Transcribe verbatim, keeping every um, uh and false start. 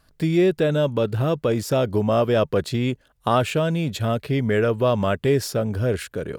વ્યક્તિએ તેના બધા પૈસા ગુમાવ્યા પછી આશાની ઝાંખી મેળવવા માટે સંઘર્ષ કર્યો.